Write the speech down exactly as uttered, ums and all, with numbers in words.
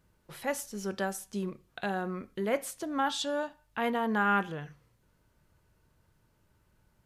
feste, sodass die ähm, letzte Masche einer Nadel